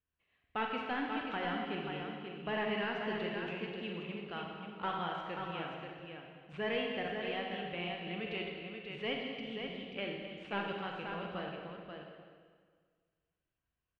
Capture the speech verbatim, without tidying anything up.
پاکستان کے قیام کے لیے براہ راست جد و جہد کی مہم کا آغاز کر دیا۔ زرعی ترقیاتی bank limited Z T B L سابقہ کے طور پر